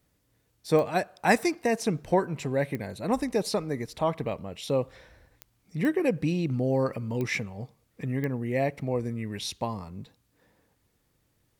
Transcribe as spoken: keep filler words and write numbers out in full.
So I, I think that's important to recognize. I don't think that's something that gets talked about much. So you're going to be more emotional and you're going to react more than you respond.